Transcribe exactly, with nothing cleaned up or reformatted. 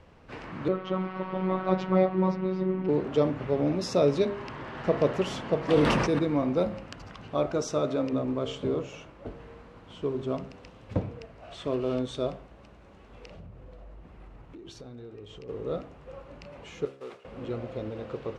Dört cam kapama açma yapmaz bizim bu cam kapamamız sadece kapatır. Kapıları kilitlediğim anda arka sağ camdan başlıyor. Sol cam. Sonra ön sağ. Bir saniye sonra şu camı kendine kapatır.